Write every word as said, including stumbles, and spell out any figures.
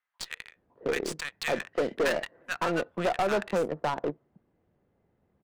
to. Don't do it. Don't do it. The, the and the, the other point of that is